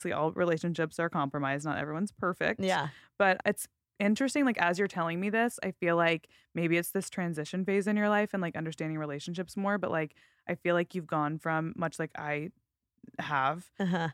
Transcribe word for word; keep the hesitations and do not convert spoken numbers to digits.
all relationships are compromised. Not everyone's perfect. Yeah. But it's interesting. Like, as you're telling me this, I feel like maybe it's this transition phase in your life and like understanding relationships more. But like, I feel like you've gone from, much like I have, uh-huh.